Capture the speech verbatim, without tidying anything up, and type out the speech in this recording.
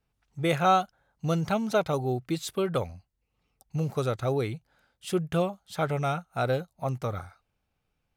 बेहा मोनथाम जाथावगौ पिट्सफोर दं, मुंख'जाथावयै शुद्ध, साधना आरो अंतरा।